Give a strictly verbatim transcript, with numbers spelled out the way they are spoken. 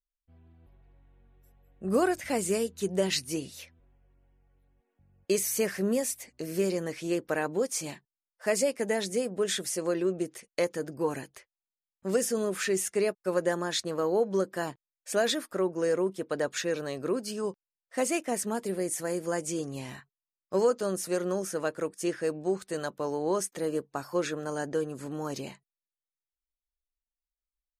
Город хозяйки дождей. Из всех мест, вверенных ей по работе, хозяйка дождей больше всего любит этот город. Высунувшись с крепкого домашнего облака, сложив круглые руки под обширной грудью, хозяйка осматривает свои владения. Вот он свернулся вокруг тихой бухты на полуострове, похожем на ладонь в море.